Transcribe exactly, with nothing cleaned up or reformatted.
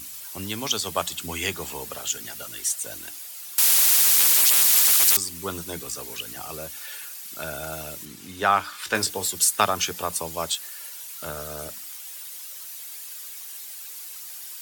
On nie może zobaczyć mojego wyobrażenia danej sceny. Wychodzę z błędnego założenia, ale e, ja w ten sposób staram się pracować. E,